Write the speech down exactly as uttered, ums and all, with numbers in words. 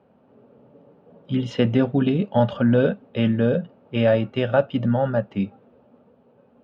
Il s'est déroulé entre le et le et a été rapidement maté.